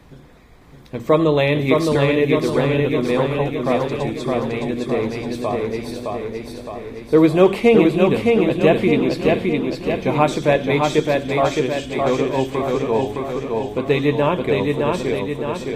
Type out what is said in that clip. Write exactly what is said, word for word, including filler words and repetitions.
And from the land he exterminated the remnant of the male cult prostitutes who remained in the days of his fathers. There was no king, there was no king, a deputy was deputy was Jehoshaphat made ships at Tarshish to go to Ophir, but they did not go. They did not go.